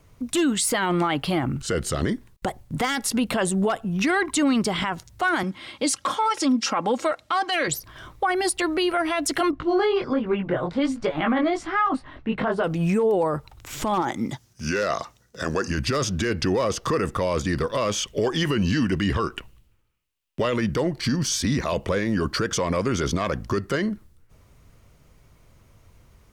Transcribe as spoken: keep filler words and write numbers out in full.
do sound like him, said Sonny. But that's because what you're doing to have fun is causing trouble for others. Why, Mister Beaver had to completely rebuild his dam and his house because of your fun. Yeah, and what you just did to us could have caused either us or even you to be hurt. Wiley, don't you see how playing your tricks on others is not a good thing?